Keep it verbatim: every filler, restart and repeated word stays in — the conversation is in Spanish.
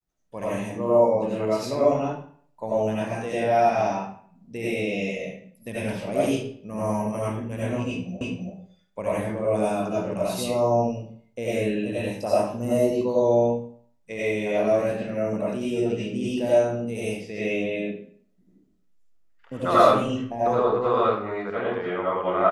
Por Por ejemplo, ejemplo, desde Barcelona, con con una una cantera cantera de, de de nuestro nuestro país. país. No, No, no, es, no, no es lo no es lo mismo. mismo. Por Por ejemplo, ejemplo, la, la, la la preparación, preparación, el, el, el el staff staff médico, médico, eh, a eh, a la la hora hora de de entrenar un entrenar un partido, partido, te te indican, indican, este, este, No, claro, nutricionista. todo, todo es muy diferente, yo no me acuerdo